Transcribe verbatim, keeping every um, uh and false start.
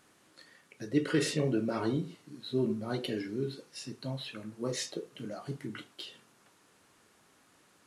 La dépression de Mari, zone marécageuse, s'étend sur l'ouest de la république.